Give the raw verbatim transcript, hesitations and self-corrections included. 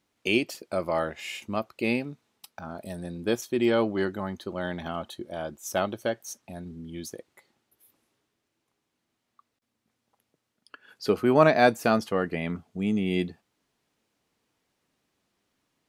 eight of our Shmup game, uh, and in this video we're going to learn how to add sound effects and music. So if we want to add sounds to our game, we need